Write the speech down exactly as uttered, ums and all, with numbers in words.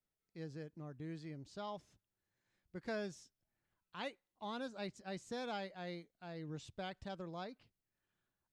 Is it Narduzzi himself? Because I honest, I, I said I, I, I respect Heather Lyke.